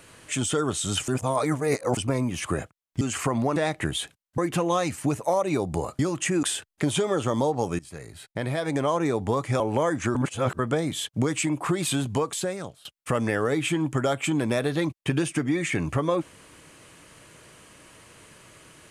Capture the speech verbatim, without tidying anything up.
Services for Thayer's manuscript. Used from one actors. Bring to life with audiobook. You'll choose. Consumers are mobile these days, and having an audiobook has a larger subscriber base, which increases book sales. From narration, production, and editing to distribution, promotion.